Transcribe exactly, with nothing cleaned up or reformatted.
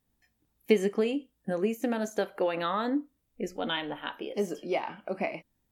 physically, the least amount of stuff going on is when I'm the happiest. Is, yeah, okay.